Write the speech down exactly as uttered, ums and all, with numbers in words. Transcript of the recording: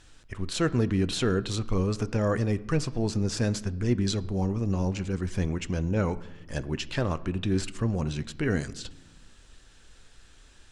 It would certainly be absurd to suppose that there are innate principles in the sense that babies are born with a knowledge of everything which men know, and which cannot be deduced from what is experienced.